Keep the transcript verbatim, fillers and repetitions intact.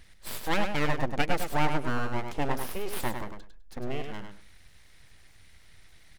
Straight out of the biggest lava room in Tennessee second to meet her.